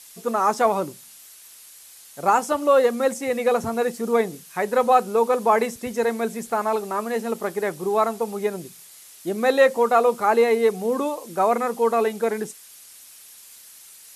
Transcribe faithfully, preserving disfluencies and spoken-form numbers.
ఆశావాహులు. రాష్ట్రంలో ఎమ్మెల్సీ ఎన్నికల సందడి చురువైంది. Hyderabad local bodies teacher MLC స్థానాలకు నామినేషన్ల ప్రక్రియ గురువారంతో ముగియనుంది. ఎమ్మెల్యే కోటాలో ఖాళీ అయ్యే మూడు, గవర్నర్ కోటాలో ఇంకో రెండు